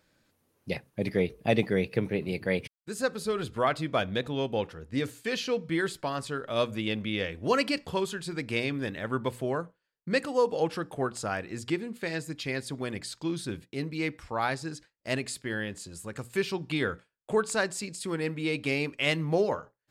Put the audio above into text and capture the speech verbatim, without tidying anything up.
Yeah, I'd agree. I'd agree. Completely agree. This episode is brought to you by Michelob Ultra, the official beer sponsor of the N B A. Want to get closer to the game than ever before? Michelob Ultra Courtside is giving fans the chance to win exclusive N B A prizes and experiences like official gear, courtside seats to an N B A game, and more.